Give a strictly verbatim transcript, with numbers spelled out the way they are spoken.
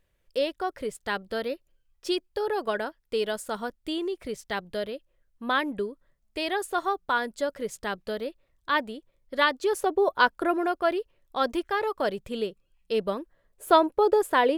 ଏକ ଖ୍ରୀଷ୍ଟାବ୍ଦରେ, ଚିତ୍ତୋରଗଡ଼ ତେରଶହ ତିନି ଖ୍ରୀଷ୍ଟାବ୍ଦରେ, ମାଣ୍ଡୁ ତେରଶହ ପାଞ୍ଚ ଖ୍ରୀଷ୍ଟାବ୍ଦରେ ଆଦି ରାଜ୍ୟସବୁ ଆକ୍ରମଣ କରି ଅଧିକାର କରିଥିଲେ ଏବଂ ସମ୍ପଦଶାଳୀ